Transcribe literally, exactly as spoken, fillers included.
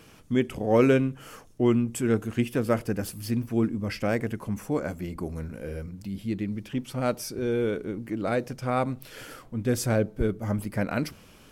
mit Rollen. Und der Richter sagte, das sind wohl übersteigerte Komforterwägungen, äh, die hier den Betriebsrat äh, geleitet haben. Und deshalb äh, haben sie keinen Anspruch